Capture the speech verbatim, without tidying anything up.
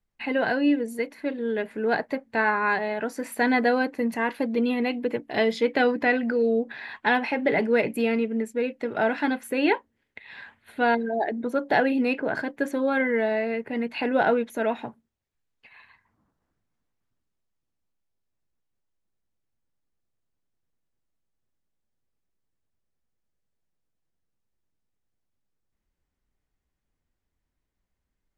حلو قوي بالذات في ال... في الوقت بتاع راس السنة دوت. انت عارفة الدنيا هناك بتبقى شتاء وتلج، وانا بحب الاجواء دي، يعني بالنسبة لي بتبقى راحة نفسية. فاتبسطت قوي هناك واخدت صور، آه، كانت حلوة قوي بصراحة.